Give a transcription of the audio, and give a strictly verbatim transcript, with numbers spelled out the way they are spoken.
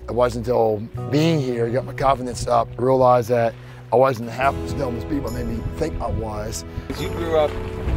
It wasn't until being here, got my confidence up, realized that I wasn't half as dumb as people made me think I was. You grew up